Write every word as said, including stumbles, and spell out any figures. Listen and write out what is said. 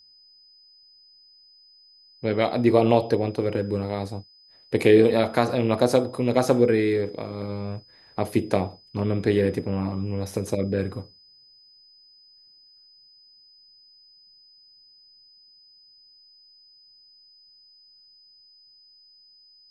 Poi, dico a notte quanto verrebbe una casa. Perché io a casa, una casa, una casa vorrei eh, affittare, non non pagare tipo una, una stanza d'albergo.